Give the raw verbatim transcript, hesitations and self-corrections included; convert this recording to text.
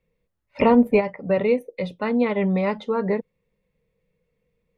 Frantziak, berriz, Espainiaren mehatxua gertu zuen.